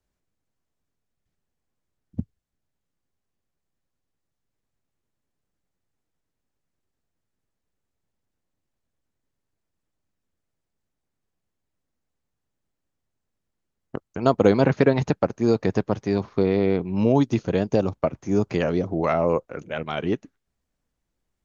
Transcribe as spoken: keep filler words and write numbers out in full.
No, pero yo me refiero en este partido que este partido fue muy diferente a los partidos que había jugado el Real Madrid.